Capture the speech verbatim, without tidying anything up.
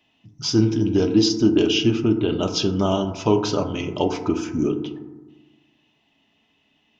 sind in der Liste der Schiffe der Nationalen Volksarmee aufgeführt.